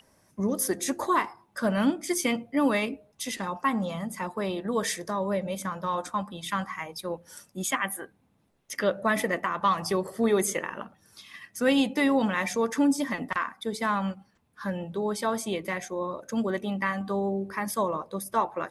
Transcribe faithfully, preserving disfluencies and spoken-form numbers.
如此之快，可能之前认为至少要半年才会落实到位，没想到川普一上台就一下子这个关税的大棒就忽悠起来了。所以对于我们来说冲击很大，就像很多消息也在说中国的订单都 cancel 了，都 stop 了，